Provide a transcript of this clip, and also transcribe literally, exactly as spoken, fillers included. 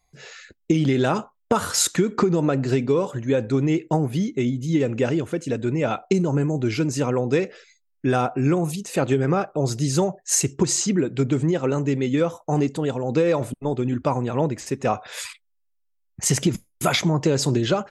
Et il est là parce que Conor McGregor lui a donné envie, et il dit, Ian Gary, en fait, il a donné à énormément de jeunes Irlandais la, l'envie de faire du M M A en se disant c'est possible de devenir l'un des meilleurs en étant irlandais, en venant de nulle part en Irlande, et cetera. C'est ce qui est vachement intéressant déjà.